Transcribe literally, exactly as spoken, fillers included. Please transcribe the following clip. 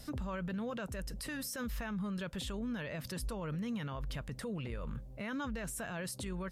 Trump har benådat ettusen femhundra personer efter stormningen av Kapitolium. En av dessa är Stuart